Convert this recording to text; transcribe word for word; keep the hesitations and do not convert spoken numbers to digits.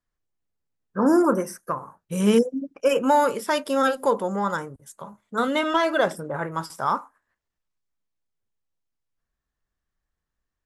そうですか。えええ、もう最近は行こうと思わないんですか？何年前ぐらい住んではりました？